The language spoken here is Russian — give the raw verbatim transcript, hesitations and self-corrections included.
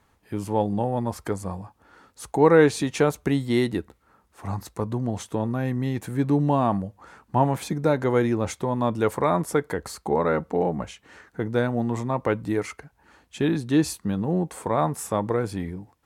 и взволнованно сказала: «Скорая сейчас приедет». Франц подумал, что она имеет в виду маму. Мама всегда говорила, что она для Франца как скорая помощь, когда ему нужна поддержка. Через десять минут Франц сообразил.